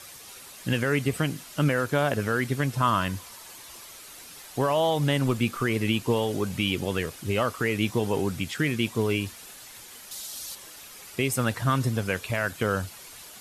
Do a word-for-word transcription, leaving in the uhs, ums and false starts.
in a very different America at a very different time, where all men would be created equal, would be, well, they are, they are created equal, but would be treated equally based on the content of their character,